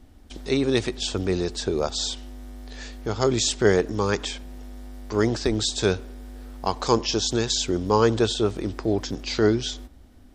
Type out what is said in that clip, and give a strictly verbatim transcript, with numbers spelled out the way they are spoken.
even if it's familiar to us. Your Holy Spirit might bring things to our consciousness, remind us of important truths.